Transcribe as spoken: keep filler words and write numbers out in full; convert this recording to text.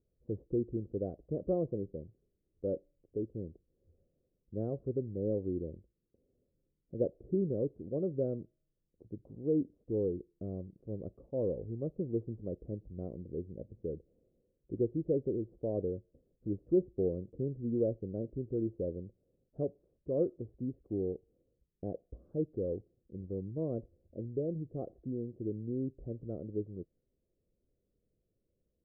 So stay tuned for that. Can't promise anything, but stay tuned. Now for the mail reading. I got two notes. One of them is a great story um, from a Carl. He must have listened to my tenth Mountain Division episode, because he says that his father, who was Swiss-born, came to the U S in nineteen thirty-seven, helped start the ski school at Pico in Vermont, and then he taught skiing to the new tenth Mountain Division.